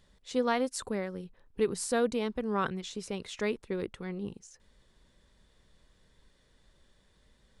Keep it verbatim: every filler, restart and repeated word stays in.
She lighted squarely, but it was so damp and rotten that she sank straight through it to her knees.